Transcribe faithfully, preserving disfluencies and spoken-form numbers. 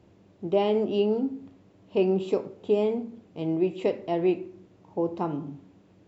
Dan Ying Heng Siok Tian and Richard Eric Holttum